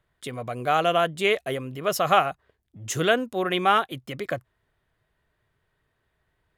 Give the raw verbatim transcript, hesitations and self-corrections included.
पश्चिमबङ्गालराज्ये अयं दिवसः झुलन् पूर्णिमा इत्यपि कथ्यते।